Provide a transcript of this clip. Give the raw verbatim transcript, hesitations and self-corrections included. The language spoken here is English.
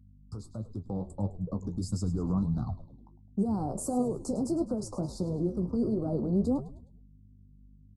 perspective of, of, of the business that you're running now? Yeah, so to answer the first question, you're completely right. When you don't